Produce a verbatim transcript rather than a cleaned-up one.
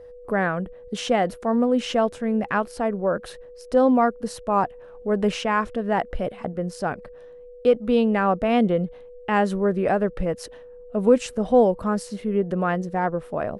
ground. The sheds, formerly sheltering the outside works, still marked the spot where the shaft of that pit had been sunk, it being now abandoned, as were the other pits, of which the whole constituted the mines of Aberfoyle.